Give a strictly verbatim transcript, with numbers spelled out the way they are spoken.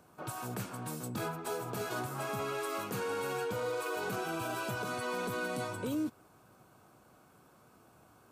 In